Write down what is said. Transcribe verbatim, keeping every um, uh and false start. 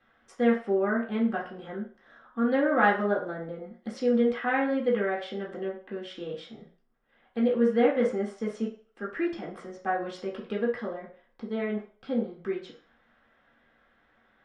therefore, and Buckingham, on their arrival at London, assumed entirely the direction of the negotiation, and it was their business to seek for pretenses by which they could give a color to their intended breach.